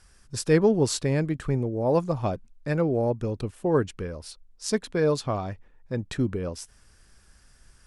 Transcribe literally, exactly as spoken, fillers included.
The stable will stand between the wall of the hut and a wall built of forage bales, six bales high and two bales.